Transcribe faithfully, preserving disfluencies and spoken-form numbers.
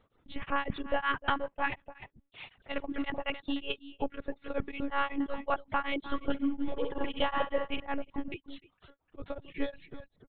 de rádio da Amapar. Quero cumprimentar aqui o professor Bernardo. Boa tarde, muito obrigada por aceitar o convite. Boa tarde,